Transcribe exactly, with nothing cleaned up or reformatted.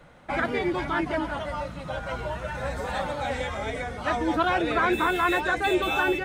हिंदुस्तान के दूसरा इमरान खान लाना चाहता है हिंदुस्तान के